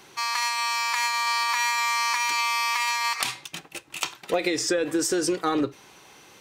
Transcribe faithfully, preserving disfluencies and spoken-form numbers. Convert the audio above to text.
Like I said, this isn't on the